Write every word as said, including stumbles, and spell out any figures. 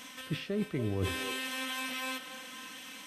for shaping wood.